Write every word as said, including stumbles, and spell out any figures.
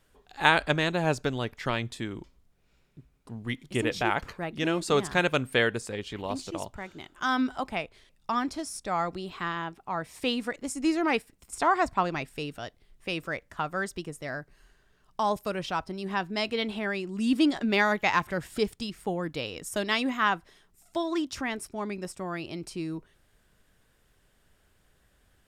A- Amanda has been like trying to re- get it back, pregnant? you know, so yeah. it's kind of unfair to say she I lost think she's it all. Pregnant. Um. Okay. On to Star. We have our favorite. This these are my Star has probably my favorite favorite covers because they're all photoshopped, and you have Meghan and Harry leaving America after fifty-four days. So now you have fully transforming the story into